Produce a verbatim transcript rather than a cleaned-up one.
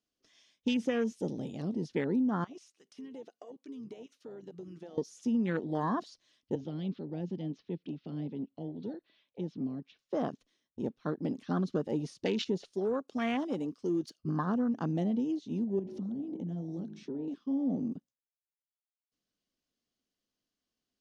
He says the layout is very nice. The tentative opening date for the Boonville Senior Lofts, designed for residents fifty-five and older, is March fifth. The apartment comes with a spacious floor plan. It includes modern amenities you would find in a luxury home.